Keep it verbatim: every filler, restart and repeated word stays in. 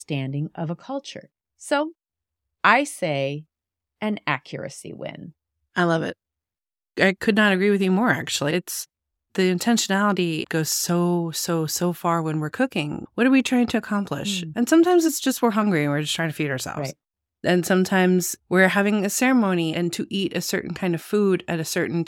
understanding of a culture. So I say an accuracy win. I love it. I could not agree with you more, actually. It's the intentionality goes so, so, so far when we're cooking. What are we trying to accomplish? Mm. And sometimes it's just we're hungry and we're just trying to feed ourselves. Right. And sometimes we're having a ceremony and to eat a certain kind of food at a certain